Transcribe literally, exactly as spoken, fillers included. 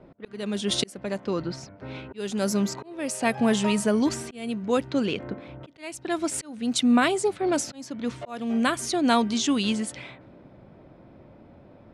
Programa Justiça para Todos. E hoje nós vamos conversar com a juíza Luciane Bortoleto, que traz para você, ouvinte, mais informações sobre o Fórum Nacional de Juízes